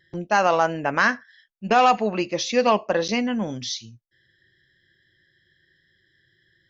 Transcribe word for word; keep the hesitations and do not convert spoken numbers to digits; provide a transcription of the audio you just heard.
comptada l'endemà de la publicació del present anunci.